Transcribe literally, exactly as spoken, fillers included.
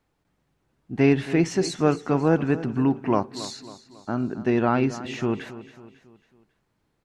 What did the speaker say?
Their faces were covered with blue cloths, and their eyes showed fear.